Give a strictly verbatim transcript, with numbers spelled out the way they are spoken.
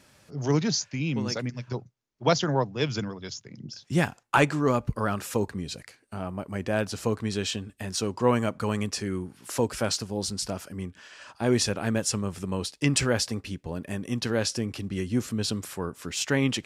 religious themes. Well, like, I mean, like the Western world lives in religious themes. Yeah. I grew up around folk music. Uh, my, my dad's a folk musician. And so growing up, going into folk festivals and stuff, I mean, I always said I met some of the most interesting people, and, and interesting can be a euphemism for, for strange. It